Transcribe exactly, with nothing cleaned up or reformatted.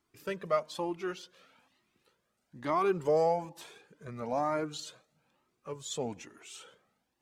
Think about soldiers. God involved in the lives of soldiers.